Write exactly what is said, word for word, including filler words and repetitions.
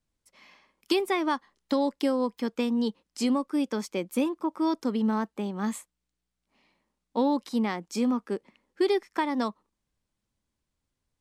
現在は東京を拠点に樹木医として全国を飛び回っています。大きな樹木、古くからの